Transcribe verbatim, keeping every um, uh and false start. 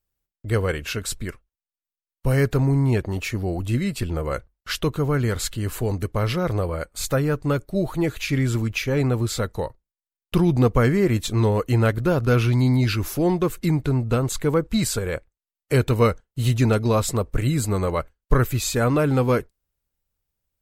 — говорит Шекспир. Поэтому нет ничего удивительного, что кавалерские фонды Пожарного стоят на кухнях чрезвычайно высоко. Трудно поверить, но иногда даже не ниже фондов интендантского писаря, этого единогласно признанного профессионального